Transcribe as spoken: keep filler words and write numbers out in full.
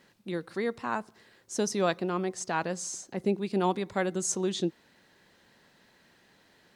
your career path, socioeconomic status. I think we can all be a part of the solution.